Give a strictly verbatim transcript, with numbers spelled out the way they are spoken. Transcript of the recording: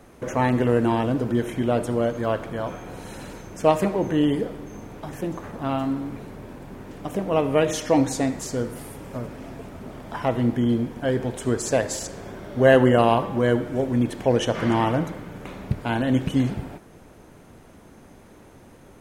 Triangular in Ireland. There'll be a few lads away at the I P L. So I think we'll be, I think, um, I think we'll have a very strong sense of, of having been able to assess where we are, where what we need to polish up in Ireland, and any key